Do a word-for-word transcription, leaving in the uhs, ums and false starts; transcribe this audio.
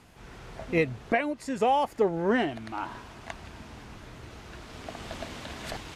it bounces off the rim.